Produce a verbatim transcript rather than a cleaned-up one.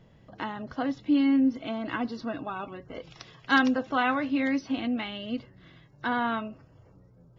um, clothespins, and I just went wild with it. Um, the flower here is handmade. Um,